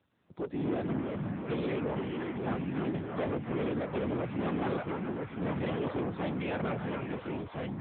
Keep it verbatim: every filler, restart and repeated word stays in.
cotidiano, pero la la